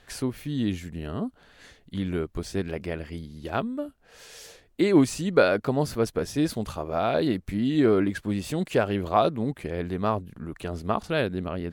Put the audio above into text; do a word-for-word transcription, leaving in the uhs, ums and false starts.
Sophie et Julien. Il possède la galerie Yam. Et aussi, bah, comment ça va se passer, son travail, et puis euh, l'exposition qui arrivera, donc elle démarre le quinze mars, là, elle a démarré il y a